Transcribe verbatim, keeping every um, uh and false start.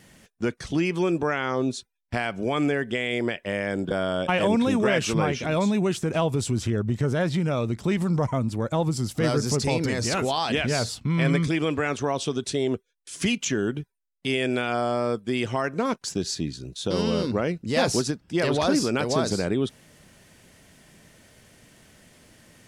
The Cleveland Browns have won their game, and uh, I and only wish, Mike, I only wish that Elvis was here, because as you know, the Cleveland Browns were Elvis's favorite was his football team. team. His yes. squad. Yes. yes. Mm-hmm. And the Cleveland Browns were also the team featured in uh, the Hard Knocks this season. So, mm. uh, right? Yes. Was it? Yeah, it, it was, was Cleveland, not it Cincinnati. Was. It was